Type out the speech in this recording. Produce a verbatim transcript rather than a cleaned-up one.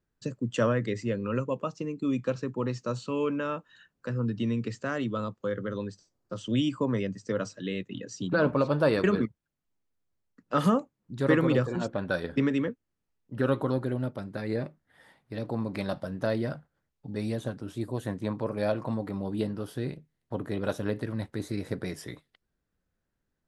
se escuchaba de que decían, no, los papás tienen que ubicarse por esta zona, acá es donde tienen que estar y van a poder ver dónde está su hijo mediante este brazalete y así, Claro, ¿no? por la pantalla, Pero, pues. mi- ajá, Yo pero recuerdo mira, que era una justo, pantalla. dime, dime. Yo recuerdo que era una pantalla, y era como que en la pantalla veías a tus hijos en tiempo real como que moviéndose, porque el brazalete era una especie de G P S.